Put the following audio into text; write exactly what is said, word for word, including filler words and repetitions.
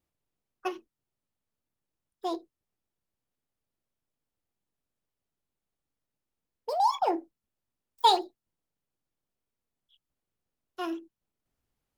É, sei. Menino, sei. Ah,